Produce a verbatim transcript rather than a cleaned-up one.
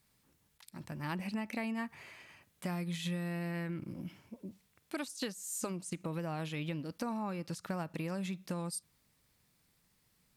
a tá nádherná krajina. Takže proste som si povedala, že idem do toho, je to skvelá príležitosť.